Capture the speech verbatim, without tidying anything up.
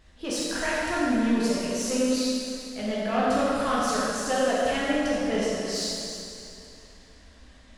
He's cracked on music, it seems, and then gone to a concert instead of attending to business.